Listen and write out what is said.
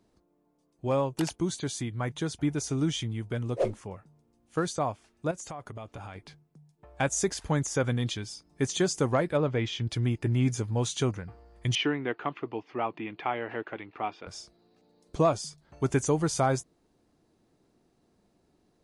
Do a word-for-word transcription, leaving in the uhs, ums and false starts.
Well, this booster seat might just be the solution you've been looking for. First off, let's talk about the height. At six point seven inches, it's just the right elevation to meet the needs of most children, ensuring they're comfortable throughout the entire haircutting process. Plus, with its oversized